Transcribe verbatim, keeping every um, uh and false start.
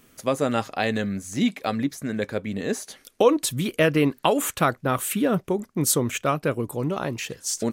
Was er nach einem Sieg am liebsten in der Kabine isst. Und wie er den Auftakt nach vier Punkten zum Start der Rückrunde einschätzt. Und